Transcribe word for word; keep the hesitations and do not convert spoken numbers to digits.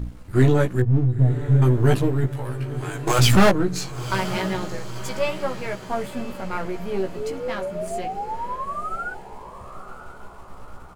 Greenlight um, rental report. I'm Les Roberts. I'm Ann Elder. Today you'll hear a portion from our review of the two thousand six